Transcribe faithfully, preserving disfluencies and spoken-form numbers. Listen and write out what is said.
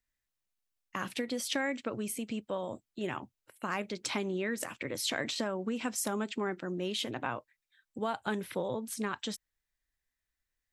after discharge, but we see people, you know, five to ten years after discharge. So we have so much more information about what unfolds, not just